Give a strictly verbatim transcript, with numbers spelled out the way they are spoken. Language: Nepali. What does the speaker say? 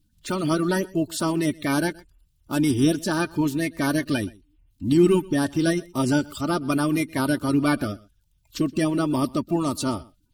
क्षणहरूलाई उक्साउने कारक अनि हेरचाह खोज्ने कारकलाई न्युरोप्याथीलाई अझ खराब बनाउने कारकहरूबाट छुट्याउन महत्त्वपूर्ण छ।